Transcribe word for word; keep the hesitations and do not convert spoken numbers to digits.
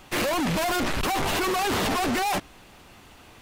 Som bare takk som jeg snakker!